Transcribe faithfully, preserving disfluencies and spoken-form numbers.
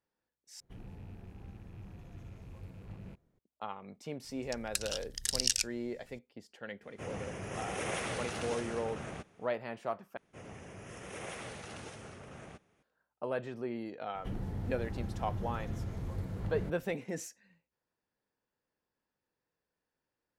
Um, teams see him as a twenty-three, I think he's turning twenty-four, uh, twenty-four-year-old right-hand shot defender. Allegedly, um, the other team's top lines. But the thing is,